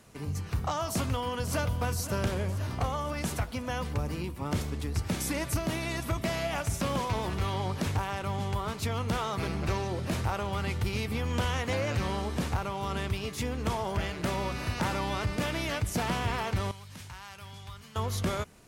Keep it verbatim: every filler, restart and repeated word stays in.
He's also known as a buster, always talking about what he wants, but just sits on his broke ass. So no, I don't want your number, no, I don't wanna give you mine, eh, no, I don't wanna meet you, no, and no, I don't want none of your time, no, I don't want no scrub.